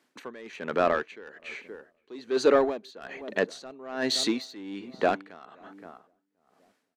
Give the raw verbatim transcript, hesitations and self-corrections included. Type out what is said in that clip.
Information about our church, please visit our website at sunrise c c dot com.